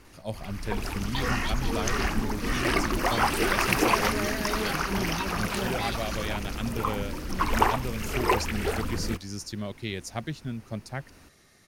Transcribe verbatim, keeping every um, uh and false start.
auch am Telefonieren dranbleiben, um Routinen zu Ich habe aber ja eine andere, einen anderen Fokus, nämlich wirklich so dieses Thema, okay, jetzt habe ich einen Kontakt,